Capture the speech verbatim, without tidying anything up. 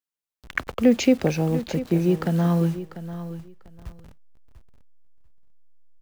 Включи, пожалуйста, ти ви каналы.